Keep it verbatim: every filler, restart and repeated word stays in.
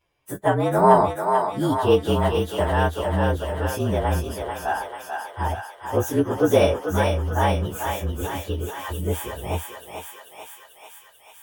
つためのいい経験ができたらと思うと欲しいんじゃないでしょうか。はい。そうすることで、前に前に進んでいけるはずですよね。